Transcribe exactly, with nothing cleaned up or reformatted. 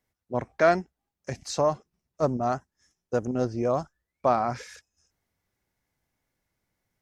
Morgan eto yma ddefnyddio bach